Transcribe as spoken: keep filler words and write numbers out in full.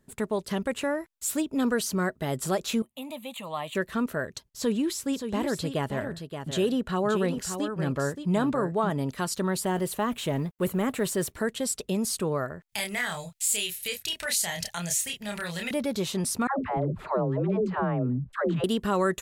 comfortable temperature? Sleep Number smart beds let you individualize your comfort, so you sleep, so you better, sleep together. better together. J D Power ranks Sleep Number Sleep number one in customer satisfaction with mattresses purchased in-store. And now, save fifty percent on the Sleep Number limited edition smart bed for a limited time. For J D Power